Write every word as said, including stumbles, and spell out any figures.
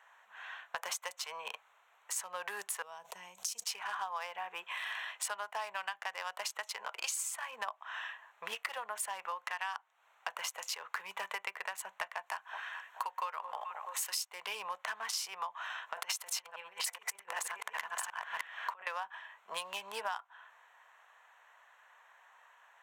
私たちにそのルーツを与え、父母を選び、その胎の中で私たちの一切のミクロの細胞から私たちを組み立ててくださった方、心もそして霊も魂も私たちに植え付けてくださった方、これは人間には